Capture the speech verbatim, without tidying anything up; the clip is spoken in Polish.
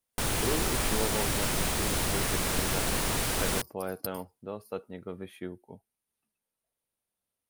Król usiłował zachęcić swojego poetę do ostatniego wysiłku.